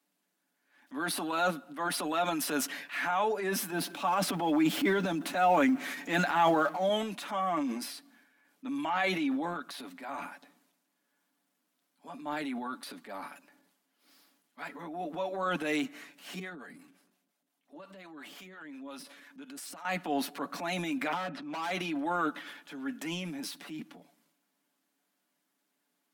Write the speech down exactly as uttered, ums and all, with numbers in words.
Verse eleven says, how is this possible? We hear them telling in our own tongues the mighty works of God. What mighty works of God? Right? What were they hearing? What they were hearing was the disciples proclaiming God's mighty work to redeem his people.